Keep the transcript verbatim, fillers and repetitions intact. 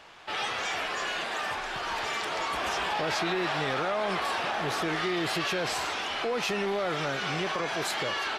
Последний раунд. И Сергею сейчас очень важно не пропускать.